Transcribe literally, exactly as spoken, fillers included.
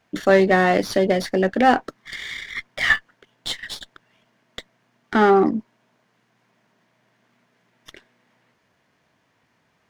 for you guys so you guys can look it up. That would be just great. Um,